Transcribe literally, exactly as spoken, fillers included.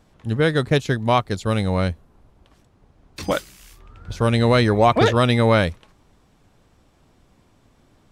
You better go catch your walk. It's running away. What? It's running away. Your walk what? is running away.